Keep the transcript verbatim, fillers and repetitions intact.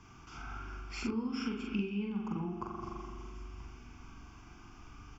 слушать ирину круг